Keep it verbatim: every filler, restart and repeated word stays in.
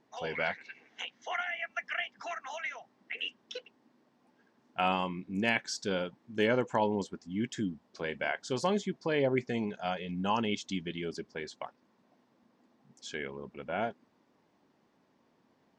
playback. For I am the great Cornholio. I need keep Um, next, uh, the other problem was with YouTube playback. So as long as you play everything uh, in non H D videos, it plays fine. I'll show you a little bit of that.